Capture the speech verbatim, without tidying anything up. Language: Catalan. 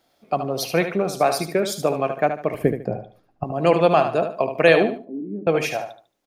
amb les regles bàsiques del mercat perfecte. A menor demanda, el preu hauria de baixar.